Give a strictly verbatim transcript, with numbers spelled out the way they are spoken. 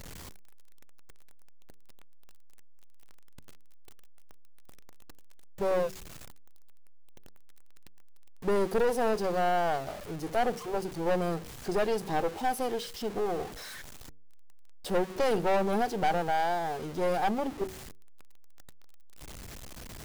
네. 네, 그래서 제가 이제 따로 불러서 그거는 그 자리에서 바로 파쇄를 시키고, 절대 이거는 하지 말아라. 이게 아무리